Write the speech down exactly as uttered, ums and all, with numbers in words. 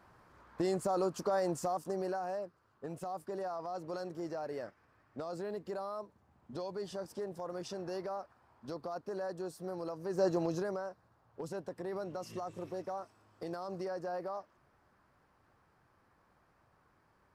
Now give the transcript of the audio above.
तीन साल हो चुका है, इंसाफ नहीं मिला है। इंसाफ के लिए आवाज़ बुलंद की जा रही है। नाज़रीन किराम, जो भी शख्स की इंफॉर्मेशन देगा, जो कातिल है, जो इसमें मुलव्विस है, जो मुजरिम है, उसे तकरीबन दस लाख रुपए का इनाम दिया जाएगा।